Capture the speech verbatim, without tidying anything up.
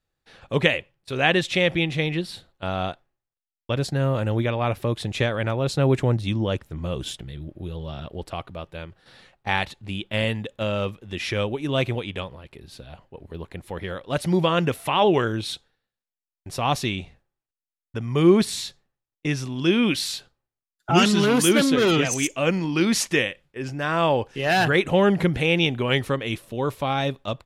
Okay, so that is champion changes. Uh, let us know. I know we got a lot of folks in chat right now. Let us know which ones you like the most. Maybe we'll uh, we'll talk about them at the end of the show. What you like and what you don't like is uh, what we're looking for here. Let's move on to followers. And Saucy, the moose is loose. Moose Unloose is looser. Moose. Yeah, we unloosed it. Is now yeah. Great Horn Companion going from a four five up